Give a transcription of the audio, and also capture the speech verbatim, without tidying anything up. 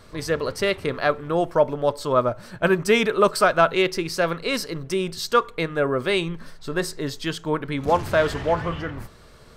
He's able to take him out, no problem whatsoever. And indeed, it looks like that A T seven is indeed stuck in the ravine. So this is just going to be one thousand one hundred